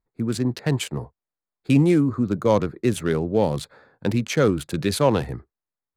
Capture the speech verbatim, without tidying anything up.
He was intentional. He knew who the God of Israel was, and he chose to dishonor him.